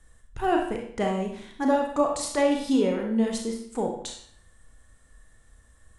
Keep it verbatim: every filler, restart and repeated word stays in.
Perfect day, and I've got to stay here and nurse this foot.